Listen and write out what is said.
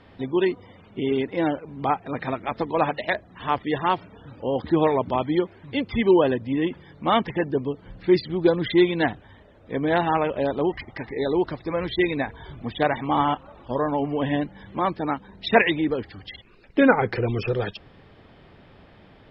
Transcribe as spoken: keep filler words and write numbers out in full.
guri in la kala qaato golaha dhexe half iyo half oo kii hor la baabiyo intiiba waa la diiday maanta ka dambe Facebook aanu sheeginaa meelaha lagu lagu kaftamaanu sheeginaa musharax maaha horena uma ahayn maantana sharcigiiba u joojiyay dhinaca kale musharax